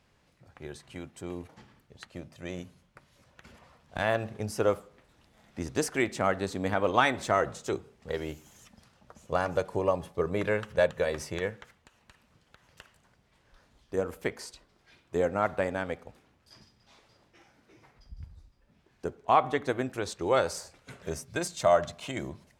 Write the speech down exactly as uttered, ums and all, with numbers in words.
Here's Q two, here's Q three. And instead of these discrete charges, you may have a line charge too. Maybe lambda coulombs per meter, that guy is here. They are fixed. They are not dynamical. The object of interest to us is this charge Q